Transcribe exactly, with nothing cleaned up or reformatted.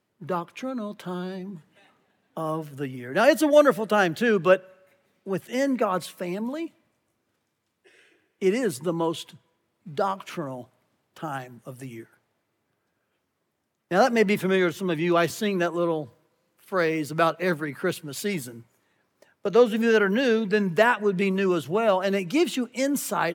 doctrinal time of the year. Now, it's a wonderful time too, but within God's family, it is the most doctrinal time of the year. Now, that may be familiar to some of you. I sing that little phrase about every Christmas season. But those of you that are new, then that would be new as well. And it gives you insight